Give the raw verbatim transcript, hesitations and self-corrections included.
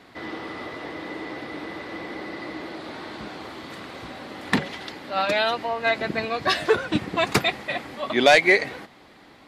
Todavía no puedo creer que tengo carro nuevo. You like it?